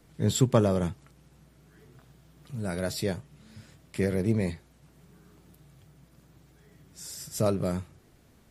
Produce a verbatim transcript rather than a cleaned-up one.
en su palabra. La gracia que redime, salva